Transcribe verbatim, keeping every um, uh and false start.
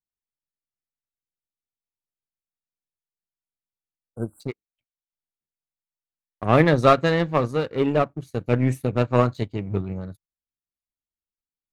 Şey, aynen zaten en fazla elli altmış sefer yüz sefer falan çekebiliyordun yani.